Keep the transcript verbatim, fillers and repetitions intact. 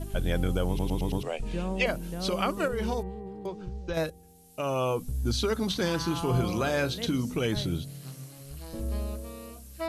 I think I knew that one was right. Yeah, so I'm very hopeful that uh, the circumstances for his last two places